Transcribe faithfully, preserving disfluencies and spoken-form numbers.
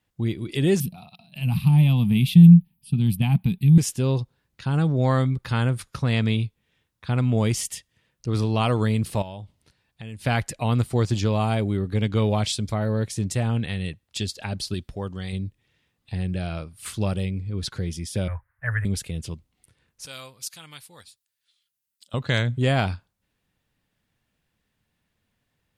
we, we it is at a high elevation, so there's that, but it was still kind of warm, kind of clammy, kind of moist. There was a lot of rainfall. And in fact, on the fourth of July, we were going to go watch some fireworks in town, and it just absolutely poured rain and uh, flooding. It was crazy. So everything was canceled. So it's kind of my fourth. Okay. Yeah.